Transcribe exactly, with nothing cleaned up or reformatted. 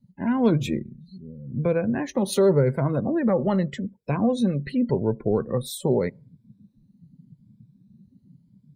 allergies. But a national survey found that only about one in two thousand people report a soy